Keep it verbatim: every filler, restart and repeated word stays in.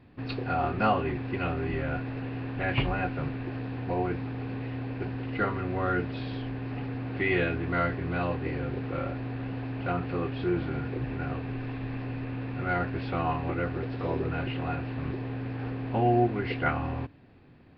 uh, melody, you know, the uh, national anthem. What would the German words via the American melody of uh, John Philip Sousa, you know, America's Song, whatever it's called, the national anthem. Oh, Bestaun.